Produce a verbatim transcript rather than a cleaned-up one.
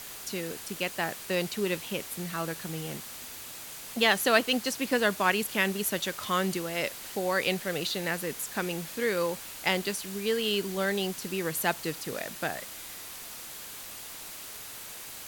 to to get that the intuitive hits and how they're coming in. Yeah, so I think just because our bodies can be such a conduit for information as it's coming through, and just really learning to be receptive to it. But